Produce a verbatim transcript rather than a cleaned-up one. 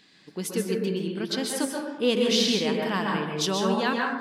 Questi obiettivi di processo e riuscire a trarre gioia